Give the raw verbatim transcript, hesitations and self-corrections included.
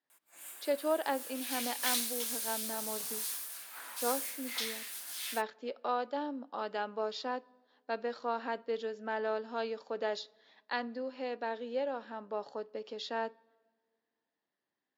چطور از این همه انبوه غم نمردی؟ راست میگوید. وقتی آدم آدم باشد و بخواهد به جز ملالهای خودش اندوه بقیه را هم با خود بکشد،